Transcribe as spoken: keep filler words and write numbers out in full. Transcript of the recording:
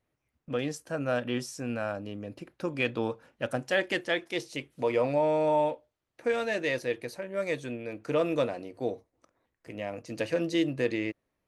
뭐 인스타나 릴스나 아니면 틱톡에도 약간 짧게 짧게씩 뭐 영어 표현에 대해서 이렇게 설명해 주는 그런 건 아니고 그냥 진짜 현지인들이